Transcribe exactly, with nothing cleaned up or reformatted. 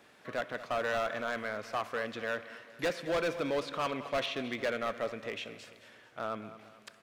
Architect at Cloudera, and I'm a software engineer. Guess what is the most common question we get in our presentations? Um,